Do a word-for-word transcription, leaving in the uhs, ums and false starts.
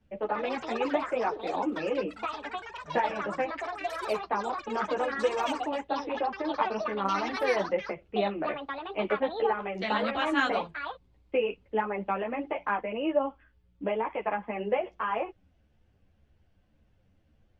Eso también está en investigación, Meli. O sea, entonces, estamos, nosotros llevamos con esta situación aproximadamente desde septiembre. Entonces, lamentablemente, sí, lamentablemente ha tenido, ¿verdad?, que trascender a esto.